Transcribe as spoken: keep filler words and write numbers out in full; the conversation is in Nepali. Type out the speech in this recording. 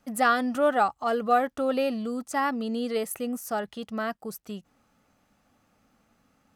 जान्ड्रो र अल्बर्टोले लुचा मिनी रेस्लिङ सर्किटमा कुस्ती